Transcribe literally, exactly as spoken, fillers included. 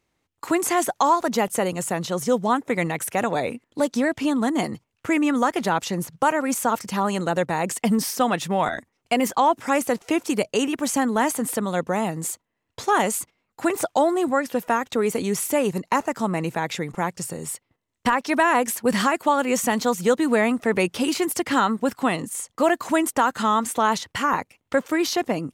Quince has all the jet-setting essentials you'll want for your next getaway, like European linen, premium luggage options, buttery soft Italian leather bags, and so much more. And is all priced at fifty to eighty percent less than similar brands. Plus, Quince only works with factories that use safe and ethical manufacturing practices. Pack your bags with high-quality essentials you'll be wearing for vacations to come with Quince. Go to quince.com slash pack for free shipping